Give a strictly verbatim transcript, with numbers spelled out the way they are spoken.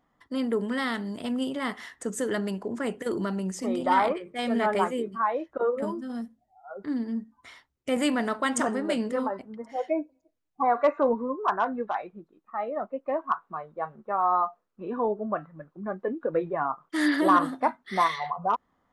Nên đúng là em nghĩ là thực sự là mình cũng phải tự mà mình suy Thì nghĩ lại để đấy, cho xem là nên cái là chị gì thấy đúng cứ rồi. Ừm, ừm. Cái gì mà nó quan trọng với mình mình nhưng thôi. mà theo cái theo cái xu hướng mà nó như vậy thì chị thấy là cái kế hoạch mà dành cho nghỉ hưu của mình thì mình cũng nên tính từ bây giờ, làm cách nào mà nó